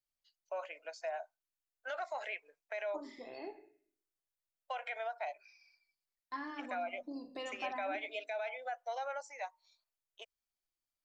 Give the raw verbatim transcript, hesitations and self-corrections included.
Fue horrible, o sea, no que fue horrible, pero ¿Por qué? porque me iba a caer. Ah, El bueno, caballo, sí, pero sí, el para caballo, y el caballo iba a toda velocidad.